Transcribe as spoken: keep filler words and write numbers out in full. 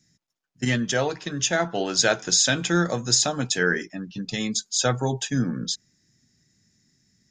The Anglican chapel is at the center of the cemetery and contains several tombs.